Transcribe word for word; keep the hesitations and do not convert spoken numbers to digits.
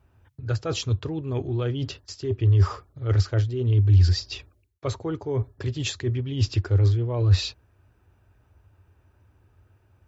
достаточно трудно уловить степень их расхождения и близости. Поскольку критическая библеистика развивалась